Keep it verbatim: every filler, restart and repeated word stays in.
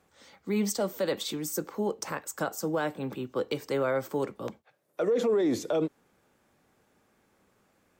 Reeves told Phillips she would support tax cuts for working people if they were affordable. Uh, Rachel Reeves, um,